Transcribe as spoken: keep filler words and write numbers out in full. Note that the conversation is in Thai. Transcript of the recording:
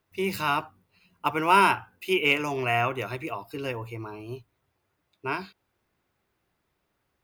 พี่ครับ เอาเป็นว่าพี่เอ๊ะลงแล้ว เดี๋ยวให้พี่อ๋อขึ้นเลยโอเคไหม? นะ